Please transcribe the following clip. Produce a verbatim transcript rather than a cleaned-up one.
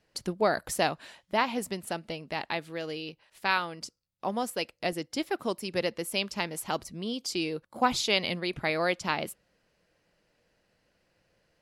to the work. So that has been something that I've really found almost like as a difficulty, but at the same time has helped me to question and reprioritize.